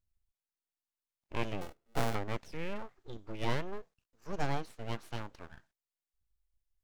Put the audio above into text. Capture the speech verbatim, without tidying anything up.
Elle est dans la nature et Bouillonne voudrait se verser entre mains.